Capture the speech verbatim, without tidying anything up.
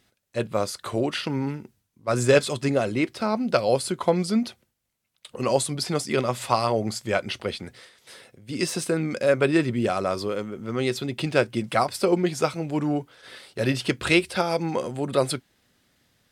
etwas coachen, weil sie selbst auch Dinge erlebt haben, da rausgekommen sind und auch so ein bisschen aus ihren Erfahrungswerten sprechen. Wie ist es denn äh, bei dir, liebe Jala? Also, äh, wenn man jetzt in die Kindheit geht, gab es da irgendwelche Sachen, wo du, ja, die dich geprägt haben, wo du dann so